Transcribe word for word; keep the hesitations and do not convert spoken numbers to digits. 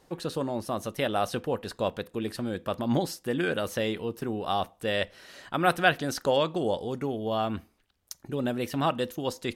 Också så någonstans att hela supporterskapet går liksom ut på att man måste lura sig och tro att, eh, ja, men att det verkligen ska gå. Och då, då när vi liksom hade två stycken